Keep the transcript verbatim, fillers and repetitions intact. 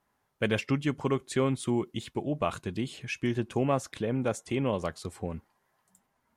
Bei der Studioproduktion zu "Ich beobachte dich" spielte Thomas Klemm das Tenorsaxophon.